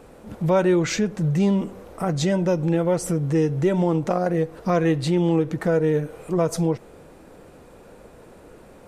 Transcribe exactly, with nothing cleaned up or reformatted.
v-a reușit din agenda dumneavoastră de demontare a regimului pe care l-ați moștenit?